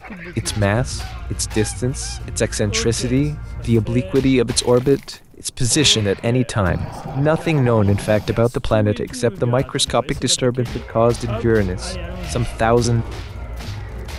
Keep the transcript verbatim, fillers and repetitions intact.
Its mass, its distance, its eccentricity, the obliquity of its orbit, its position at any time. Nothing known, in fact, about the planet except the microscopic disturbance it caused in Uranus some thousand